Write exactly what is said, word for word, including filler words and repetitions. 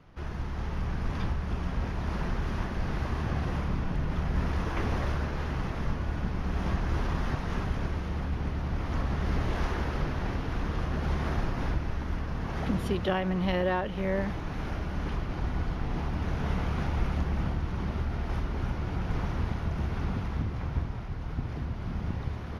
You can see Diamond Head out here.